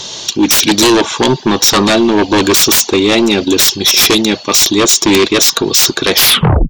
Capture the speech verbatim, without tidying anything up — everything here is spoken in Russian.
Учредила Фонд национального благосостояния для смягчения последствий резкого сокращения